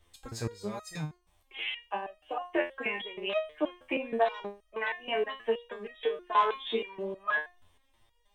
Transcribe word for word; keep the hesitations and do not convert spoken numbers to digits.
Specializacija? Softversko inženjerstvo, s tim da navijem da se što više usavršim u